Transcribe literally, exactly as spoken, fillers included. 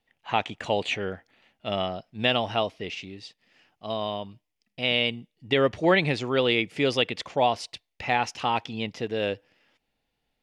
hockey culture, uh, mental health issues. Um, and their reporting has really, it feels like it's crossed past hockey into the